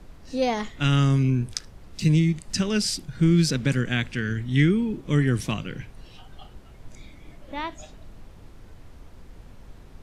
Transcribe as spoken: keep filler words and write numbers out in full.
Yeah. Um, can you tell us who's a better actor, you or your father? That's